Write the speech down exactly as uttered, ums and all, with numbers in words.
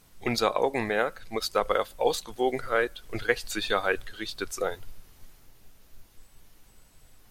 Unser Augenmerk muss dabei auf Ausgewogenheit und Rechtssicherheit gerichtet sein.